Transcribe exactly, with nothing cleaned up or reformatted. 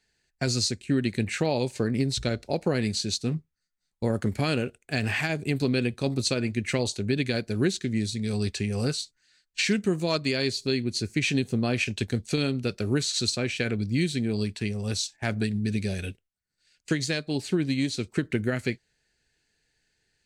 as a security control for an in-scope operating system or a component and have implemented compensating controls to mitigate the risk of using early T L S, should provide the A S V with sufficient information to confirm that the risks associated with using early T L S have been mitigated. For example, through the use of cryptographic